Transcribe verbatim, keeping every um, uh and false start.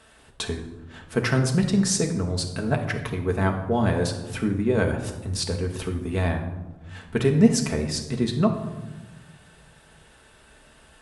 two. For transmitting signals electrically without wires through the earth instead of through the air. But in this case, it is not